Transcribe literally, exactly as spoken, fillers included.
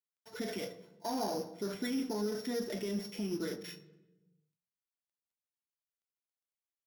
Cricket, all for free Foresters against Cambridge.